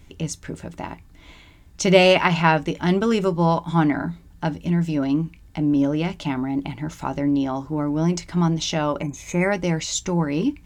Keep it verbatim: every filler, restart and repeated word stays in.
is proof of that. Today, I have the unbelievable honor of interviewing Amelia Cameron and her father, Neil, who are willing to come on the show and share their story